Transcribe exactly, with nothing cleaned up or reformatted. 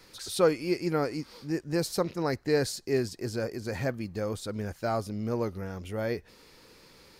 So you, you know, this something like this is is a is a heavy dose. I mean, a thousand milligrams, right?